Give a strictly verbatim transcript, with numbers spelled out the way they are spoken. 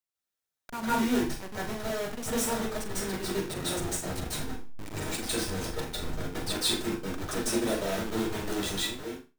Cam mult. Adică trebuie să văd că să ne gândim ce ce asta face. Și ce să ne zică ce ce timp, că ți-e la două mii douăzeci și doi